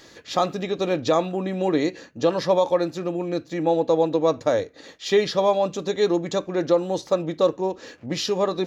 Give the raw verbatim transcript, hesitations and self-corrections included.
শান্তিনিকেতনের জামবুনি মোড়ে জনসভা করেন তৃণমূল নেত্রী মমতা বন্দ্যোপাধ্যায়। সেই সভা মঞ্চ থেকে রবি ঠাকুরের জন্মস্থান বিতর্ক, বিশ্বভারতী